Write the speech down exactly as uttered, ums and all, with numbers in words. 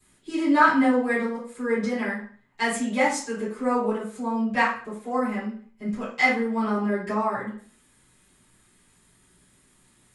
He did not know where to look for a dinner, as he guessed that the crow would have flown back before him and put everyone on their guard.